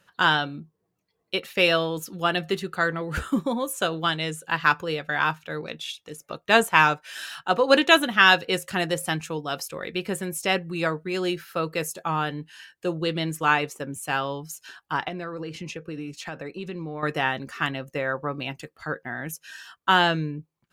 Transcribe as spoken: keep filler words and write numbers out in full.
Um, it fails one of the two cardinal rules. So one is a happily ever after, which this book does have. Uh, but what it doesn't have is kind of the central love story, because instead we are really focused on the women's lives themselves uh, and their relationship with each other, even more than kind of their romantic partners. Um,